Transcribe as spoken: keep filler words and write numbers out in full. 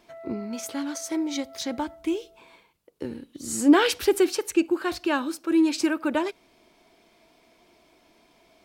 Myslela jsem, že třeba ty znáš přece všecky kuchařky a hospodyně široko daleko.